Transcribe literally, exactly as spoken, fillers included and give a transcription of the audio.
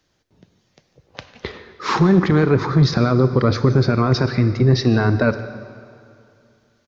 Fue el primer refugio instalado por las Fuerzas Armadas Argentinas en la Antártida.